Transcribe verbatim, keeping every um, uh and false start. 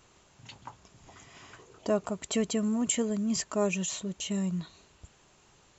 так как тетя мучила не скажешь случайно